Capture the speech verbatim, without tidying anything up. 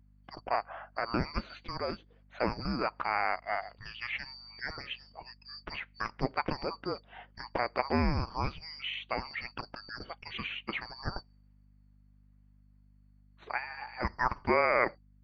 아, 아 랜드스 스토라이 살구리가 아 musician image pues prácticamente empatamos ritmos da música portuguesa, entonces es un número. Ah, verdad.